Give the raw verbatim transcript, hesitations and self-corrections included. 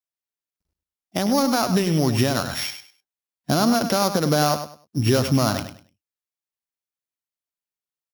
And what about being more generous? And I'm not talking about just money.